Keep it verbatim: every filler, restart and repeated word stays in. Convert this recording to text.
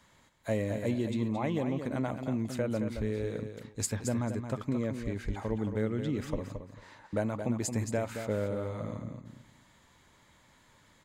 أي جين معين ممكن أنا أقوم فعلا في استخدام هذه التقنية في في الحروب البيولوجية فرضا، بأن أقوم باستهداف